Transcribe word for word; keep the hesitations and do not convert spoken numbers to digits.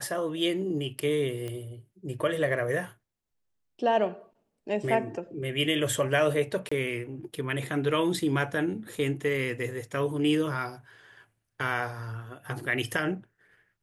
pasado bien ni qué, ni cuál es la gravedad. Claro, Me, exacto. me vienen los soldados estos que, que manejan drones y matan gente desde Estados Unidos a, a Afganistán